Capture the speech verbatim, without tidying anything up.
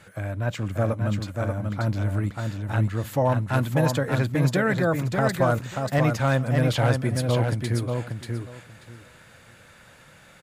uh, natural development, uh, natural development uh, plan, delivery, uh, plan delivery and reform. And, and, and Minister, it has been de rigueur for the past while. Any time a Minister has been spoken to.